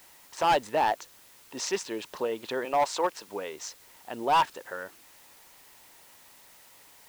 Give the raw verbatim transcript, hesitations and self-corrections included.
Besides that, the sisters plagued her in all sorts of ways, and laughed at her.